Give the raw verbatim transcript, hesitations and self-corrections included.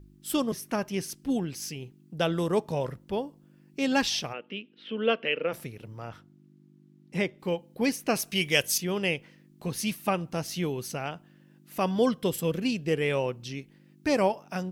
sono stati espulsi dal loro corpo e lasciati sulla terraferma. Ecco, questa spiegazione così fantasiosa fa molto sorridere oggi, però